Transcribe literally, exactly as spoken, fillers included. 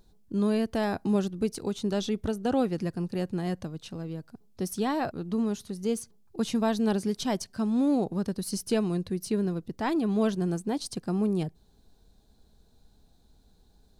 но это может быть очень даже и про здоровье для конкретно этого человека. То есть я думаю, что здесь очень важно различать, кому вот эту систему интуитивного питания можно назначить, а кому нет.